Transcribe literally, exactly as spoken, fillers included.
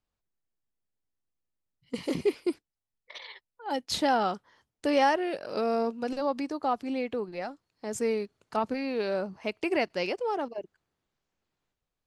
अच्छा। तो यार अ, मतलब अभी तो काफी लेट हो गया ऐसे। काफी हेक्टिक रहता है क्या तुम्हारा वर्क?